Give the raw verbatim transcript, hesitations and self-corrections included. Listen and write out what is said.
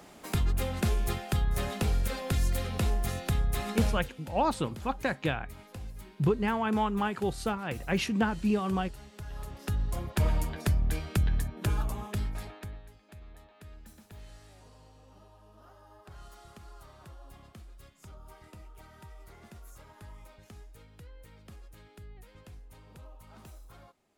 It's like, awesome, fuck that guy. But now I'm on Michael's side. I should not be on Mike.